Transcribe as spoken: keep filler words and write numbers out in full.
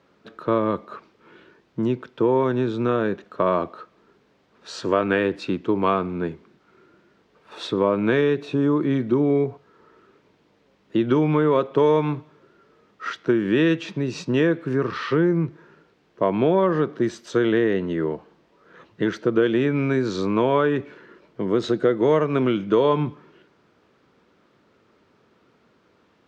Как? Никто не знает, как. В Сванетии туманной. В Сванетию иду и думаю о том, что вечный снег вершин поможет исцелению, и что долинный зной высокогорным льдом